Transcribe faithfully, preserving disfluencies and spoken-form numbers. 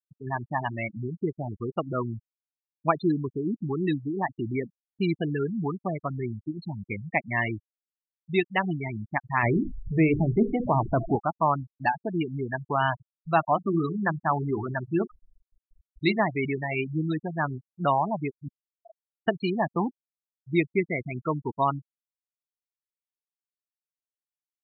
làm cha làm mẹ muốn chia sẻ với cộng đồng. Ngoại trừ một số ít muốn lưu giữ lại kỷ niệm, thì phần lớn muốn khoe con mình cũng chẳng kém cạnh ai. Việc đăng hình ảnh trạng thái về thành tích kết quả học tập của các con đã xuất hiện nhiều năm qua và có xu hướng năm sau nhiều hơn năm trước. Lý giải về điều này, nhiều người cho rằng đó là việc thậm chí là tốt. Việc chia sẻ thành công của con